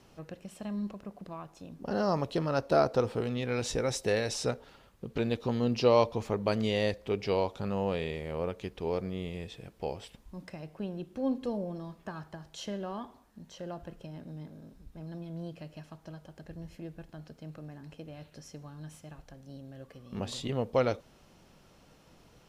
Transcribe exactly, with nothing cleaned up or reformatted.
perché saremmo un po' preoccupati. Ma no, ma chiama la tata, lo fa venire la sera stessa, lo prende come un gioco, fa il bagnetto, giocano e ora che torni sei a posto. Ok, quindi punto uno, tata, ce l'ho, ce l'ho perché me- è una mia amica che ha fatto la tata per mio figlio per tanto tempo e me l'ha anche detto, se vuoi una serata dimmelo che vengo. Ma sì, ma poi la